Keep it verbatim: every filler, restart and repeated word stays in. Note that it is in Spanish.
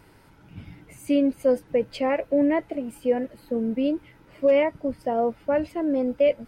Sin sospechar una traición, Zubin fue acusado falsamente